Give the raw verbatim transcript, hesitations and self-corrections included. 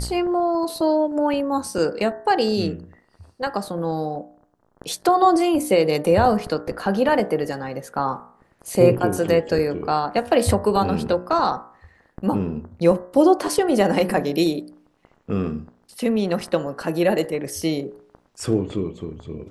私もそう思います。やっぱり、うん。なんかその、人の人生で出会う人って限られてるじゃないですか。生そうそうそう活でとそうそう。いうか、やっぱり職場の人うん。か、まあ、うん。よっぽど多趣味じゃない限り、うん。趣味の人も限られてるし、そうそうそうそう。